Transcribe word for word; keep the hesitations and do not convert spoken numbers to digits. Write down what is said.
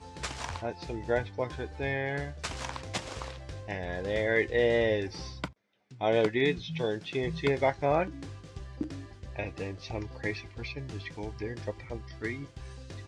That's some grass blocks right there. And there it is. All I gotta do is turn T N T back on. And then some crazy person just go up there and drop down the tree.